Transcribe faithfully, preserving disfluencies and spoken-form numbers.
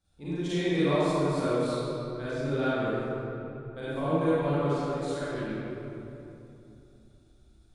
In the chain, they lost themselves, as in the labyrinth, and found their partners unexpectedly.